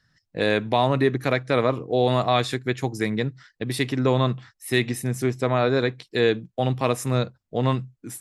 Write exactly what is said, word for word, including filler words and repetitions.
E, Banu diye bir karakter var. O ona aşık ve çok zengin. E, bir şekilde onun sevgisini suistimal ederek e, onun parasını, onun